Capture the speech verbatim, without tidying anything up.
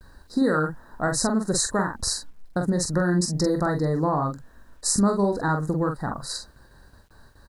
Here are some of the scraps of Miss Burns' day-by-day log, smuggled out of the workhouse.